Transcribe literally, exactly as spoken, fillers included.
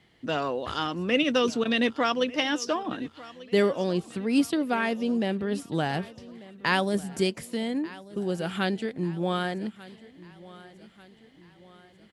though. Um, many of those women had probably passed on. There were only three surviving members left. Alice Dixon, who was one hundred and one.